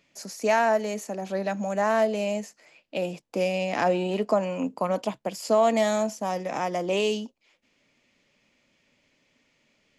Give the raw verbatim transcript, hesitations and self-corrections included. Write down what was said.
sociales, a las reglas morales, este, a vivir con, con otras personas, a, la- a la ley.